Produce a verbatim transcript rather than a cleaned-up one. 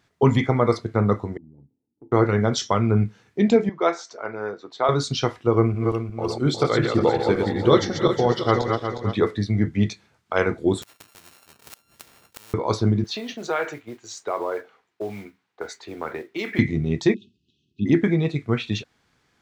und wie kann man das miteinander kombinieren. Ich habe heute einen ganz spannenden Interviewgast, eine Sozialwissenschaftlerin aus Österreich, die aber auch sehr viel in Deutschland geforscht hat und die auf diesem Gebiet eine große... Aus der medizinischen Seite geht es dabei um das Thema der Epigenetik. Die Epigenetik möchte ich